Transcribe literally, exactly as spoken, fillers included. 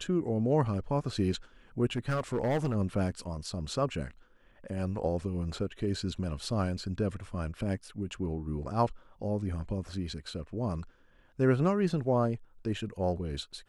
two or more hypotheses which account for all the known facts on some subject, and although in such cases men of science endeavor to find facts which will rule out all the hypotheses except one, there is no reason why they should always succeed.